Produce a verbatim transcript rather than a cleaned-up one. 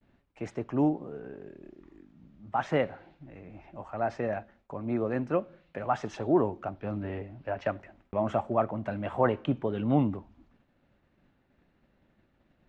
que este club eh, va a ser, eh, ojalá sea conmigo dentro, pero va a ser seguro campeón de, de la Champions. Vamos a jugar contra el mejor equipo del mundo.